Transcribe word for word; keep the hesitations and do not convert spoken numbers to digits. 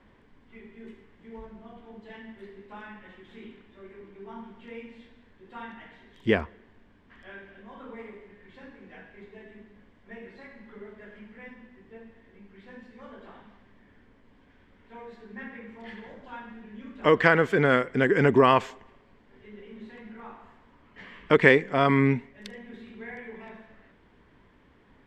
You, you, you are not content with the time as you see, so you, you want to change the time axis. Yeah. And another way of representing that is that you make a second curve that represents, that represents the other time. So it's the mapping from the old time to the new time. Oh, kind of in a in a in a graph. In the, in the same graph. Okay. Um, and then you see where you have